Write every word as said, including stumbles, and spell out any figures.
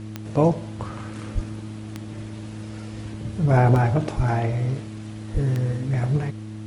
tốt. Và bài pháp thoại ngày hôm nay